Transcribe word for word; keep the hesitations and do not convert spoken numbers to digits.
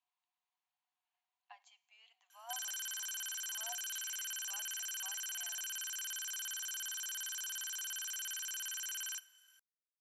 А теперь два в одиннадцатый класс через двадцать два дня.